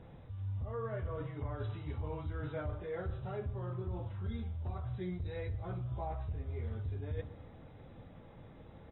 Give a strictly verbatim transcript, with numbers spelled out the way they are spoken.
Alright, all you R C hosers out there, it's time for a little pre-Boxing Day unboxing here today.